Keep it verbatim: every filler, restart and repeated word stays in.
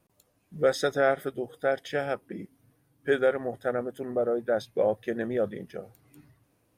وسط حرف دختر چه حقی؟ پدر محترمتون برای دست به آب که نمیاد اینجا